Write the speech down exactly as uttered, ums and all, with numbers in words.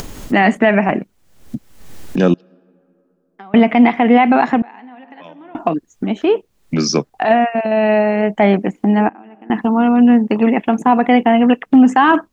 لا بس لعبة حلوة. يلا. اقول لك انا اخر لعبة بقى، اخر بقى انا اقول لك انا اخر اه مرة خالص، ماشي؟ بالظبط. آه طيب استنى بقى اقول لك انا اخر مرة برضه، انت تجيب لي افلام صعبة كده، كان اجيب لك فيلم صعب.